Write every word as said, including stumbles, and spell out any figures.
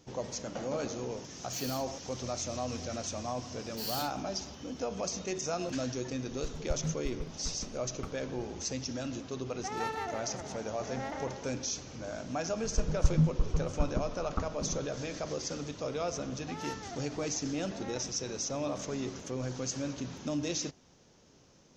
Copa dos Campeões, ou a final contra o Nacional no Internacional, que perdemos lá, mas então eu posso sintetizar no, no de oitenta e dois, porque eu acho que foi, eu acho que eu pego o sentimento de todo brasileiro. Então essa foi a derrota importante, né? Mas ao mesmo tempo que ela foi importante, que ela foi uma derrota, ela acaba, se olhar bem, acaba sendo vitoriosa, à medida que o reconhecimento dessa seleção, ela foi, foi um reconhecimento que não deixa